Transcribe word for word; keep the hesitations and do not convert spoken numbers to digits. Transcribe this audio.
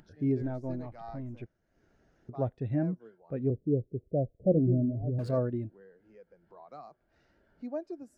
He is now going off to play in Japan. Good luck to him, but you'll see us discuss cutting him, and he has already. Where he had been brought up, he went to the